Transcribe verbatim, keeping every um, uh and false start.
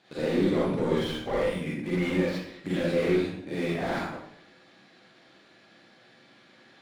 stadig områdes, hvor jeg egentlig det mener, at vi har lavet, er